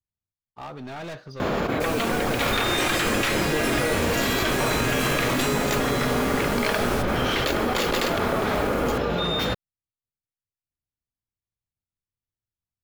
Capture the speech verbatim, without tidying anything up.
Abi ne alakası var?